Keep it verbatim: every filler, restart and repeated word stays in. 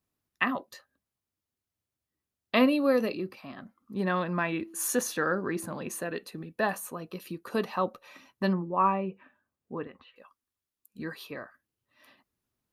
out anywhere that you can. You know, and my sister recently said it to me best, like, if you could help, then why wouldn't you? You're here.